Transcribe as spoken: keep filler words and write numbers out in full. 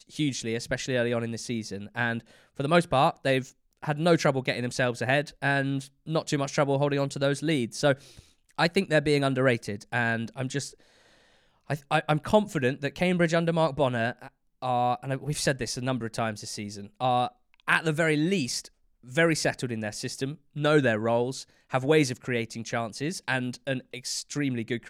hugely, especially early on in the season. And for the most part, they've had no trouble getting themselves ahead and not too much trouble holding on to those leads. So I think they're being underrated. And I'm just, I, I, I'm confident that Cambridge under Mark Bonner are, and we've said this a number of times this season, are at the very least very settled in their system, know their roles, have ways of creating chances, and an extremely good